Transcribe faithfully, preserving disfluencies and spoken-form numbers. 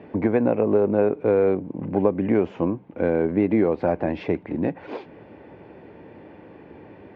Güven aralığını e, bulabiliyorsun, e, veriyor zaten şeklini.